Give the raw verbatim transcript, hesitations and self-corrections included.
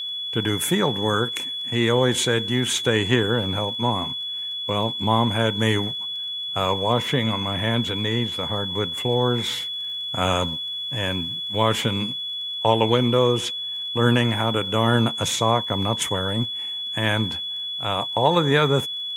to do field work, he always said, you stay here and help Mom. Well, Mom had me uh, washing on my hands and knees the hardwood floors uh, and washing all the windows, learning how to darn a sock, I'm not swearing, and uh, all of the other